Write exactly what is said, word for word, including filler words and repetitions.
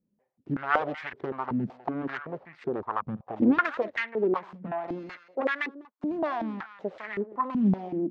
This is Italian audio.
Muovi cercando delle storie, come funziona quella parte? Muovi cercando delle storie. Una mattina ci sono ancora belli.